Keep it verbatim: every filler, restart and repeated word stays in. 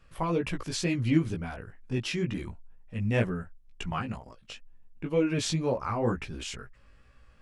Father took the same view of the matter that you do, and never, to my knowledge, devoted a single hour to the search.